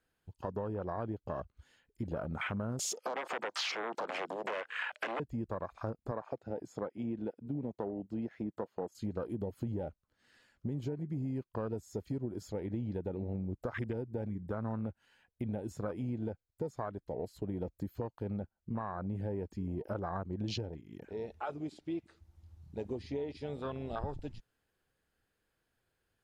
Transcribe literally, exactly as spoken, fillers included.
القضايا العالقة، إلا أن حماس رفضت الشروط الجديدة التي طرحتها إسرائيل دون توضيح تفاصيل إضافية. من جانبه قال السفير الإسرائيلي لدى الأمم المتحدة داني دانون إن إسرائيل تسعى للتوصل إلى اتفاق مع نهاية العام الجاري. As we speak, negotiations on hostage